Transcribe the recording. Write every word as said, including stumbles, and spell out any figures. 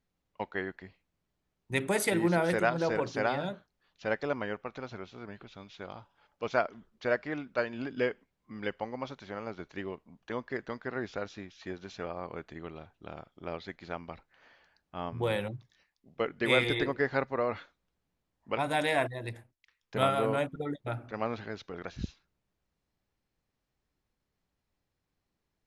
Ok, ok. Después, si Sí, alguna se- vez será, tengo la será, será, oportunidad, ¿será que la mayor parte de las cervezas de México son cebada? O sea, ¿será que el- también le, le- le pongo más atención a las de trigo? Tengo que, tengo que revisar si, si es de cebada o de trigo la, la, la dos equis ámbar. Am, bueno, pero de igual te tengo que eh, dejar por ahora, ¿vale? ah, dale, dale, dale. Te No, no mando, hay te problema. mando mensajes después, gracias.